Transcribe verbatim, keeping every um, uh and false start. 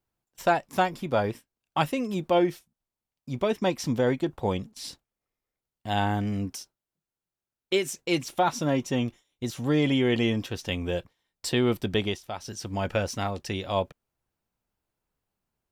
Th- thank you both. I think you both you both make some very good points, and it's it's fascinating. It's really really interesting that two of the biggest facets of my personality are